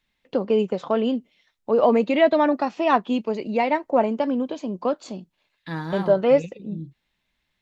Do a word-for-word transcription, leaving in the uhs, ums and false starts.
que dices, jolín, o, o me quiero ir a tomar un café aquí, pues ya eran cuarenta minutos en coche. Ah, ok. Entonces,